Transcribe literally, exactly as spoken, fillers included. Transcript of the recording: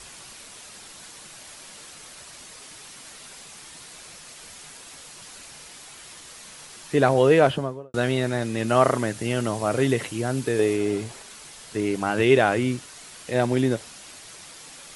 Sí, las bodegas, yo me acuerdo también eran enormes, tenían unos barriles gigantes de, de madera ahí. Era muy lindo.